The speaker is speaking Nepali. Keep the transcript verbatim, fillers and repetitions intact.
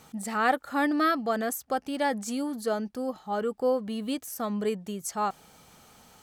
झारखण्डमा वनस्पति र जीवजन्तुहरूको विविध समृद्धि छ।